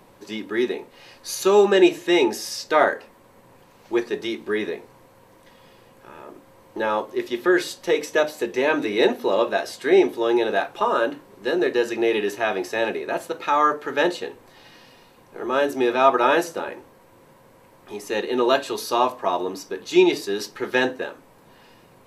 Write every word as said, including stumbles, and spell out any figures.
Deep breathing. So many things start with the deep breathing. Um, now, if you first take steps to dam the inflow of that stream flowing into that pond, then they're designated as having sanity. That's the power of prevention. It reminds me of Albert Einstein. He said, intellectuals solve problems, but geniuses prevent them.